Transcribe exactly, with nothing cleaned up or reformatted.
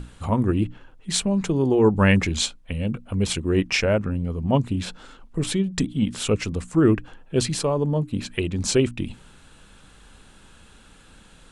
Hungry, he swung to the lower branches and, amidst a great chattering of the monkeys, proceeded to eat such of the fruit as he saw the monkeys ate in safety.